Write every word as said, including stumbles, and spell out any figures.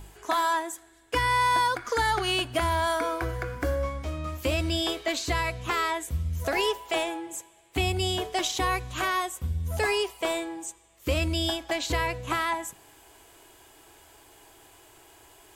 claws. Go, Chloe, go. Finny the shark has three fins. Finny the shark has three fins. Finny the shark has